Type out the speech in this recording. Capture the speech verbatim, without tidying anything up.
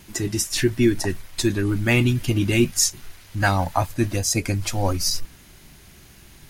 later distributed to the remaining candidates now after their second choice.